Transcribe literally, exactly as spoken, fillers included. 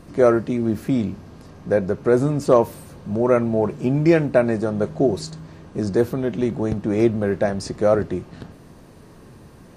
security, we feel that the presence of more and more Indian tonnage on the coast is definitely going to aid maritime security.